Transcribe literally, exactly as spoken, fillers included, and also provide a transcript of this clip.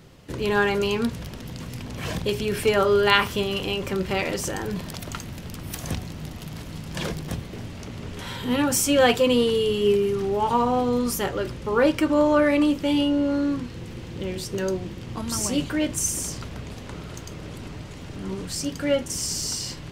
You know what I mean? If you feel lacking in comparison. I don't see like any walls that look breakable or anything. There's no secrets. No secrets.